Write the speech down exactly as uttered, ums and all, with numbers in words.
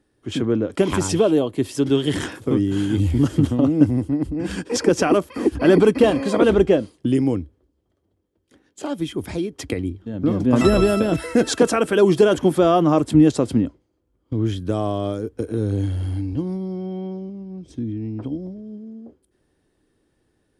كان فيستيفال دايوغ كاين فيستيفال دو ريخ وي اش كتعرف على بركان كتعرف على بركان الليمون صافي شوف حيدتك عليا بيان بيان بيان بيان اش كتعرف على وجده تكون فيها نهار ثمانية شهر ثمانية وجده نو